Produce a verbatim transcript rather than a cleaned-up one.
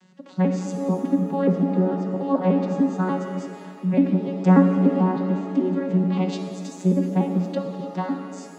Accessible to boys and girls of all ages and sizes, and regularly down for the out of fevers and patience to see the famous donkey dance.